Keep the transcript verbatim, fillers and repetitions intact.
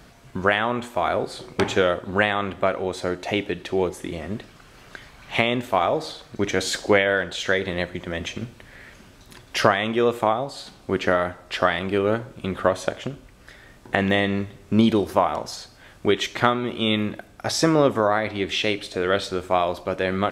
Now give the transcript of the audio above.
round files, which are round but also tapered towards the end, hand files, which are square and straight in every dimension, triangular files, which are triangular in cross-section, and then needle files, which come in a similar variety of shapes to the rest of the files, but they're much